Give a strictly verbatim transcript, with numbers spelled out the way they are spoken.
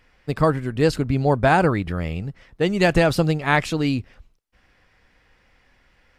the cartridge or disc would be more battery drain. Then you'd have to have something actually